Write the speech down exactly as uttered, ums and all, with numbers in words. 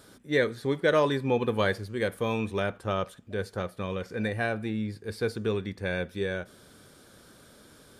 Yeah, so we've got all these mobile devices. We got phones, laptops, desktops, and all that, and they have these accessibility tabs. Yeah,